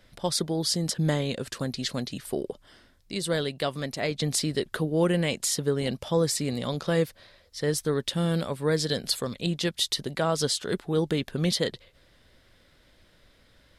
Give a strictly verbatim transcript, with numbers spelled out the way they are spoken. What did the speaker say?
possible since May of twenty twenty-four. The Israeli government agency that coordinates civilian policy in the enclave says the return of residents from Egypt to the Gaza Strip will be permitted.